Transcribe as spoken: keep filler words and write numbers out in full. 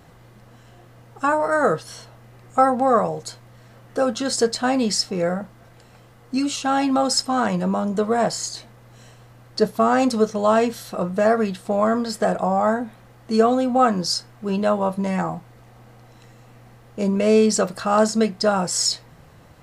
Our Earth, our world, though just a tiny sphere, you shine most fine among the rest, defined with life of varied forms that are the only ones we know of now. In maze of cosmic dust,